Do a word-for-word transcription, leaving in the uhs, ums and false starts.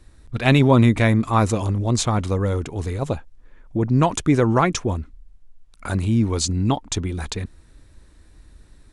But anyone who came either on one side of the road or the other would not be the right one, and he was not to be let in.